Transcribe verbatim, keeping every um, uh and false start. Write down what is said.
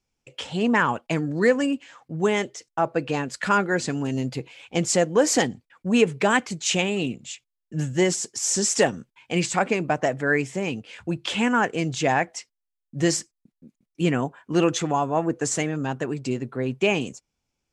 came out and really went up against Congress and went into and said, listen, we have got to change this system. And he's talking about that very thing. We cannot inject this, you know, little Chihuahua with the same amount that we do the Great Danes.